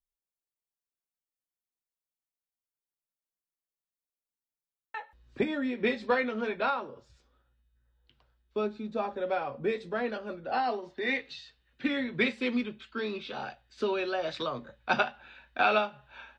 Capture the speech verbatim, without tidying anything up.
Period, bitch. Bring a hundred dollars. Fuck you talking about, bitch? Bring a hundred dollars, bitch. Period, bitch. Send me the screenshot so it lasts longer. Hello.